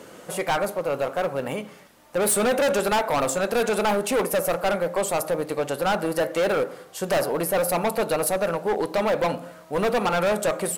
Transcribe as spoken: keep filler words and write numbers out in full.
से कागज पत्र दरकार हुए नहीं। तेज सुनेत्र योजना कौन? सुनेत्र योजना होची ओडिशा सरकार एक स्वास्थ्य भित्तिक योजना। दुई हजार तेरह सुधा ओडिशार समस्त जनसाधारण को उत्तम एवं उन्नत मानर चक्षु